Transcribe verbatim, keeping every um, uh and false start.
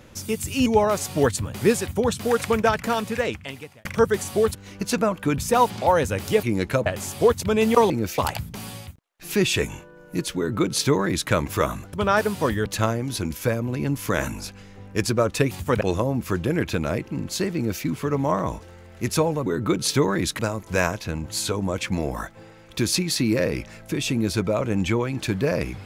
It's you are a sportsman. Visit four sportsman dot com today and get that perfect sports. It's about good self or as a gifting a cup as sportsman in your life. Fishing. It's where good stories come from. An item for your times and family and friends. It's about taking for the home for dinner tonight and saving a few for tomorrow. It's all where good stories about that and so much more. To C C A, fishing is about enjoying today